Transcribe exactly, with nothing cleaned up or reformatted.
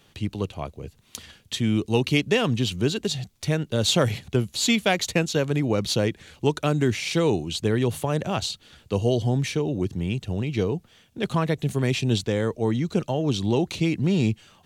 people to talk with. To locate them, just visit the ten, uh, sorry, the C FAX ten seventy website. Look under shows. There you'll find us, the Whole Home Show with me, Tony Joe. And their contact information is there, or you can always locate me